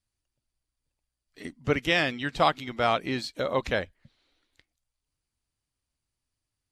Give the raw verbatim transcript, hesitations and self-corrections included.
but again, you're talking about is, okay,